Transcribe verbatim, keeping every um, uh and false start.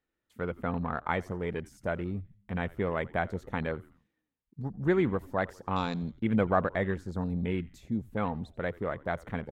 for the film are isolated study, and I feel like that just kind of really reflects on, even though Robert Eggers has only made two films, but I feel like that's kind of